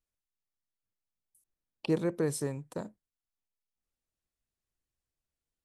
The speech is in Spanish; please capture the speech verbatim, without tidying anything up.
¿Qué representa